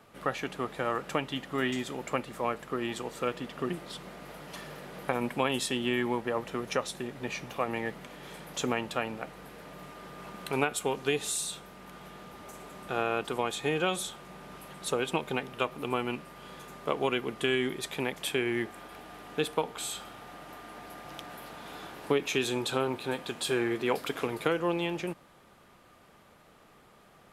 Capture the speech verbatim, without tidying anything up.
pressure to occur at twenty degrees or twenty-five degrees or thirty degrees. And my E C U will be able to adjust the ignition timing to maintain that. And that's what this uh, device here does. So it's not connected up at the moment, but what it would do is connect to this box, which is in turn connected to the optical encoder on the engine.